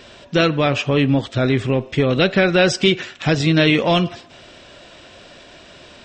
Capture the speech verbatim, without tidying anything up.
در بخش‌های مختلف را پیاده کرده است که هزینه آن